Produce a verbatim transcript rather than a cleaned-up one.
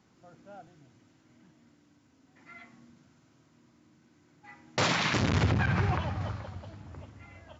Marcelo, hein?